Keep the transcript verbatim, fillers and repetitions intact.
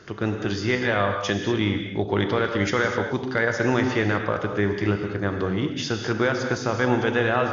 Pentru că întârzierea centurii ocolitoare a Timișoarei a făcut ca ea să nu mai fie neapărat atât de utilă pe cât ne-am dorit și să trebuiască să avem în vedere alte